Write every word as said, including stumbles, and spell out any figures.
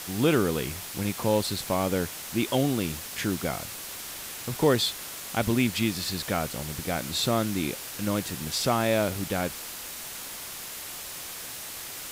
literally when he calls his Father the only true God. Of course, I believe Jesus is God's only begotten Son, the anointed Messiah who died